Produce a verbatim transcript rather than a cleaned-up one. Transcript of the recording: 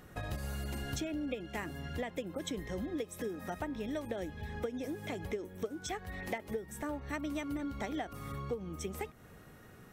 Trên nền tảng là tỉnh có truyền thống lịch sử và văn hiến lâu đời với những thành tựu vững chắc đạt được sau hai mươi lăm năm tái lập cùng chính sách